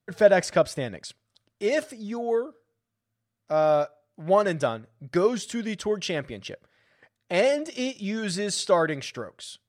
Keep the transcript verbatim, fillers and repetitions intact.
FedEx Cup standings. If your uh, one and done goes to the Tour Championship and it uses starting strokes,